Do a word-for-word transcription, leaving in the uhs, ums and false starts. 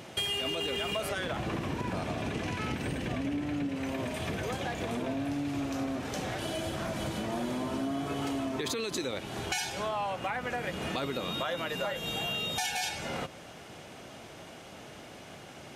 ಎಂಬತ್ತು ಎಂಬತ್ತು ಸಾವಿರ ಎಷ್ಟೆಲ್ಲ ಹಚ್ಚಿದ್ದಾವೆ ಬಾಯ್ ಬಿಡವೆ ಬಾಯ್ ಬಿಟ್ಟವ ಬಾಯ್ ಮಾಡಿದ್ದಾವೆ